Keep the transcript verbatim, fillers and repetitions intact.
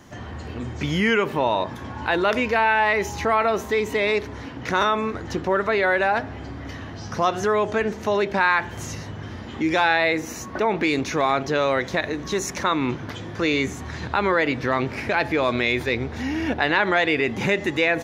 Beautiful. I love you guys. Toronto, stay safe. Come to Puerto Vallarta. Clubs are open, fully packed. You guys, don't be in Toronto or just come, please. I'm already drunk. I feel amazing. And I'm ready to hit the dance